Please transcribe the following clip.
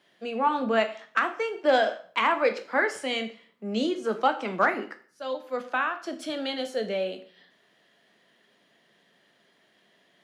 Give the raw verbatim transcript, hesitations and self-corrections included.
Me wrong, but I think the average person needs a fucking break. So for five to ten minutes a day,